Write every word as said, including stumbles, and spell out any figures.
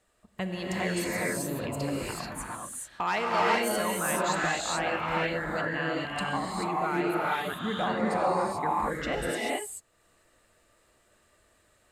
And the entire season weighs ten pounds. I love it so much that I have partnered with them to offer you guys one hundred dollars off your purchase.